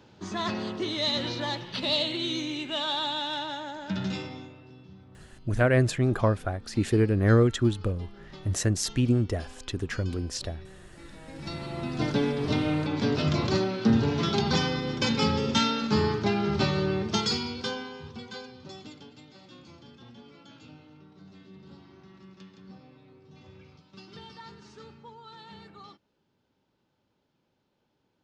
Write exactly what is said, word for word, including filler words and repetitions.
Without answering Carfax, he fitted an arrow to his bow and sent speeding death to the trembling staff.